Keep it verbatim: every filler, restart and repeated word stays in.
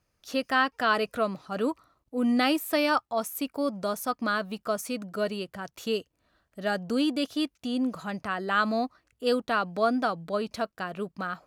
खेका कार्यक्रमहरू उन्नाइस सय अस्सीको दशकमा विकसित गरिएका थिए र दुईदेखि तिन घन्टा लामो एउटा बन्द बैठकका रूपमा।